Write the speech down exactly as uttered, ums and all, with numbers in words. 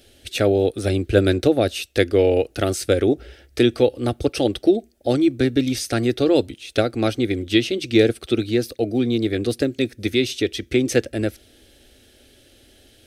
chciało zaimplementować tego transferu, tylko na początku oni by byli w stanie to robić, tak? Masz, nie wiem, dziesięć gier, w których jest ogólnie, nie wiem, dostępnych dwieście czy pięćset N F T.